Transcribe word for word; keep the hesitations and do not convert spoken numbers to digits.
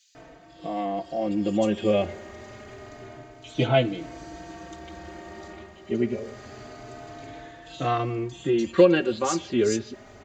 uh, on the monitor behind me. Here we go. Um, the ProNet Advanced series